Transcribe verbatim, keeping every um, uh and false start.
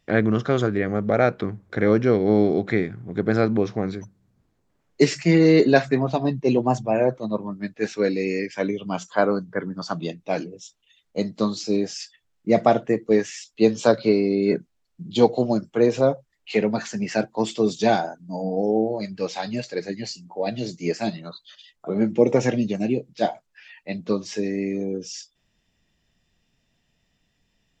En algunos casos saldría más barato, creo yo, o, o qué, o qué pensás vos, Juanse. Es que lastimosamente lo más barato normalmente suele salir más caro en términos ambientales. Entonces, y aparte, pues piensa que yo como empresa quiero maximizar costos ya, no en dos años, tres años, cinco años, diez años. A mí me importa ser millonario ya. Entonces,